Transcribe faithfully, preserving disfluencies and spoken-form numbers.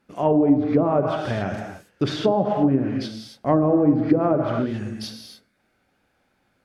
always God's path. The soft winds aren't always God's winds.